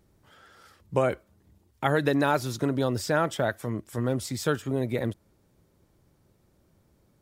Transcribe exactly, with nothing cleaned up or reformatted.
But I heard that Nas was going to be on the soundtrack from, from M C Search. We're going to get M C